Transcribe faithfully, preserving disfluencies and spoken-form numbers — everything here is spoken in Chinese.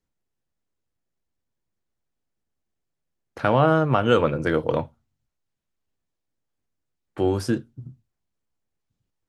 台湾蛮热门的这个活动，不是